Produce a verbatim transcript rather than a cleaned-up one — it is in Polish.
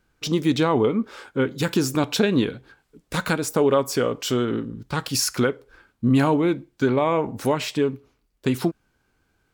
Czy nie wiedziałem, jakie znaczenie taka restauracja czy taki sklep miały dla właśnie tej funkcji.